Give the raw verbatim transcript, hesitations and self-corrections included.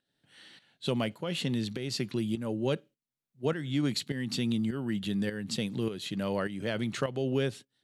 So my question is basically, you know, what what are you experiencing in your region there in Saint Louis? You know, are you having trouble with